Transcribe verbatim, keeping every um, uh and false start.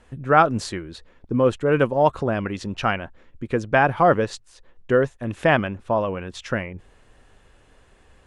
Drought ensues, the most dreaded of all calamities in China, because bad harvests, dearth, and famine follow in its train.